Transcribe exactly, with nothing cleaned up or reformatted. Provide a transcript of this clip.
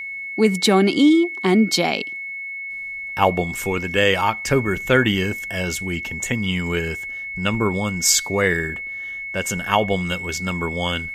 with John E. and Jay. Album for the day, October thirtieth, as we continue with Number One Squared. That's an album that was number one